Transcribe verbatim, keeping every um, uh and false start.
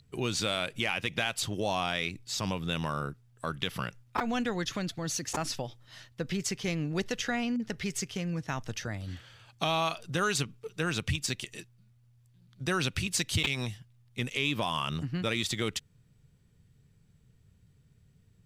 was, uh, yeah, I think that's why some of them are, are different. I wonder which one's more successful, the Pizza King with the train, the Pizza King without the train. Uh, there is a there is a pizza there is a Pizza King in Avon mm-hmm. that I used to go to.